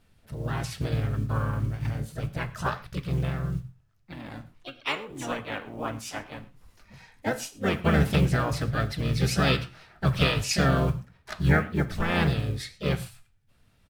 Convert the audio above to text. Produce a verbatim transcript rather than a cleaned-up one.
the last minute on a bomb that has like that clock ticking down. Yeah, it ends like at one second. That's like one of the things that also bugs me. It's just like, okay, so your your plan is if